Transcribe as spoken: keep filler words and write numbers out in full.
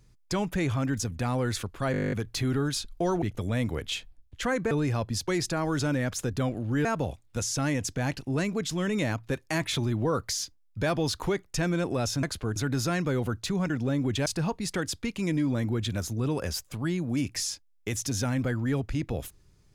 Don't pay hundreds of dollars for private tutors or speak the language. Try Babbly help you waste hours on apps that don't really Babbel, the science-backed language learning app that actually works. Babbel's quick ten-minute lesson experts are designed by over two hundred language apps to help you start speaking a new language in as little as three weeks. It's designed by real people.